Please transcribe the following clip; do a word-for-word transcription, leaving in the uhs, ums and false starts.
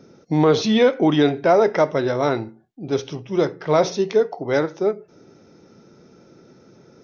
Masia orientada cap a llevant, d'estructura clàssica coberta.